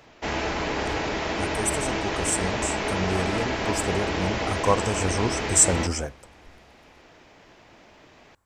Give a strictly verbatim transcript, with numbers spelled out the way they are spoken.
Aquestes advocacions canviarien posteriorment a Cor de Jesús i Sant Josep.